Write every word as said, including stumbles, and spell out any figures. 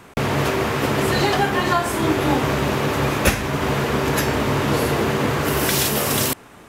Se a gente vai para esse assunto